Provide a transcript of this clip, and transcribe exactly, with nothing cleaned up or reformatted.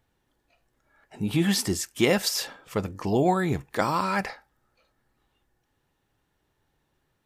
and used his gifts for the glory of God?